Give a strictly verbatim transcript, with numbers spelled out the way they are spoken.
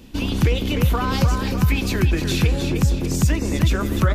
Bacon fries feature the chain's signature fresh